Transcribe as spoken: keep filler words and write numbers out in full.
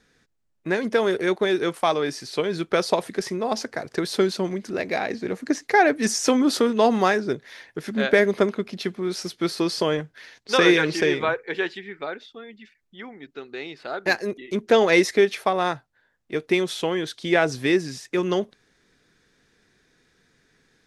Não, então, eu, eu, conhe- eu falo esses sonhos e o pessoal fica assim, nossa, cara, teus sonhos são muito legais, velho. Eu fico assim, cara, esses são meus sonhos normais, velho. Eu fico me É. perguntando com que tipo essas pessoas sonham. Não Não, eu sei, eu já não tive, sei. va- eu já tive vários sonhos de filme também, É, sabe? en- Que, então, é isso que eu ia te falar. Eu tenho sonhos que às vezes eu não